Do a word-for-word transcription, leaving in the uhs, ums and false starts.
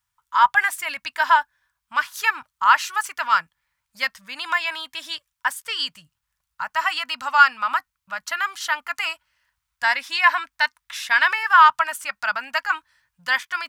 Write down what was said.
आपणस्य लिपिकः मह्यम् आश्वसितवान् यत् विनिमयनीतिः अस्ति इति, अतः यदि भवान् मम वचनं शङ्कते तर्हि अहं तत्क्षणमेव आपणस्य प्रबन्धकं द्रष्टुमिच्छामि।